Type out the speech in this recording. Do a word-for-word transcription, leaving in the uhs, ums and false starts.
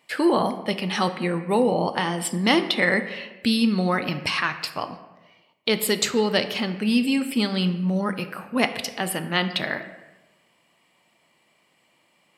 tool that can help your role as mentor be more impactful. It's a tool that can leave you feeling more equipped as a mentor.